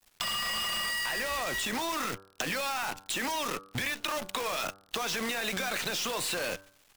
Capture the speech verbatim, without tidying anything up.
Алло, Тимур! Алло, Тимур, бери трубку! Тоже мне олигарх нашелся!